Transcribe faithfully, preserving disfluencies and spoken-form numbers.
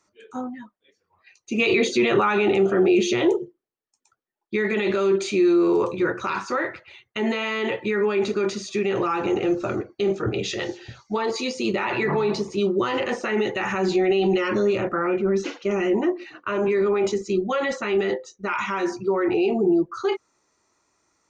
Oh no. To get your student login information, you're going to go to your classwork, and then you're going to go to student login info information. Once you see that, you're going to see one assignment that has your name. Natalie, I borrowed yours again. Um, you're going to see one assignment that has your name. When you click